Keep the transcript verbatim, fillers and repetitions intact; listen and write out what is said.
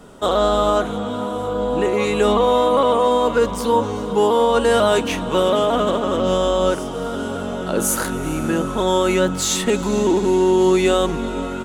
لیلا به دنبال اکبر، از خیمه هایت چه گویم؟